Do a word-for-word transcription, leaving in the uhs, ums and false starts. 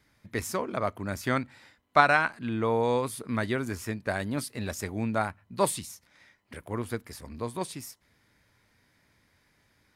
Empezó la vacunación para los mayores de sesenta años en la segunda dosis. Recuerde usted que son dos dosis.